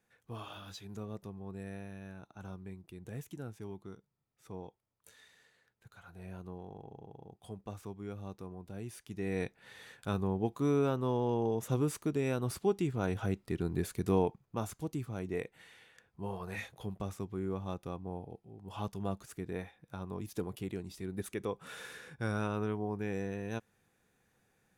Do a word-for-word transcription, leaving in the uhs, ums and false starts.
わあ、シンドバッドもね、アラン・メンケン大好きなんですよ、僕。そう。だからね、あの、コンパス・オブ・ユア・ハートも大好きで、あの、僕、あの、サブスクで、あの、Spotify 入ってるんですけど、まあ、Spotify でもうね、コンパス・オブ・ユア・ハートはもう、もうハートマークつけて、あの、いつでも消えるようにしてるんですけど、あの、もうね、